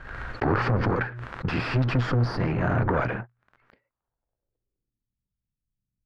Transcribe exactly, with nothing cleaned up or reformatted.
Por favor, digite sua senha agora.